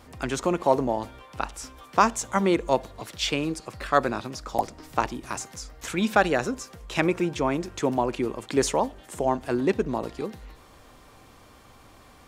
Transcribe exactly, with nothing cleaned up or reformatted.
I'm just going to call them all fats. Fats are made up of chains of carbon atoms called fatty acids. Three fatty acids, chemically joined to a molecule of glycerol, form a lipid molecule.